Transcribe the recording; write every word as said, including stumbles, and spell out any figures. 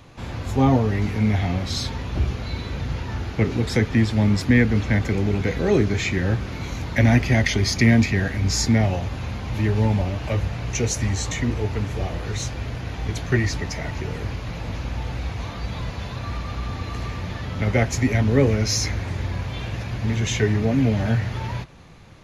flowering in the house, but it looks like these ones may have been planted a little bit early this year, and I can actually stand here and smell the aroma of just these two open flowers. It's pretty spectacular. Now back to the amaryllis. Let me just show you one more.